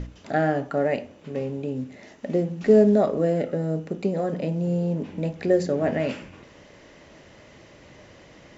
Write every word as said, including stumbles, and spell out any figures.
ah correct branding the girl not wear uh putting on any necklace or what right